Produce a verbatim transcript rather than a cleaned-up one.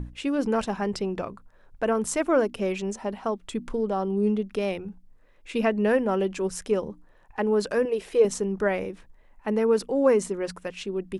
She was not a hunting dog, but on several occasions had helped to pull down wounded game. She had no knowledge or skill, and was only fierce and brave, and there was always the risk that she would be